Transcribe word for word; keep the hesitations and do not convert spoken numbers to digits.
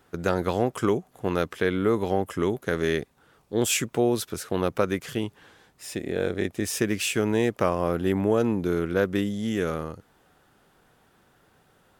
d'un grand clos qu'on appelait le Grand Clos, qui avait, on suppose, parce qu'on n'a pas décrit, c'est, avait été sélectionné par les moines de l'abbaye euh,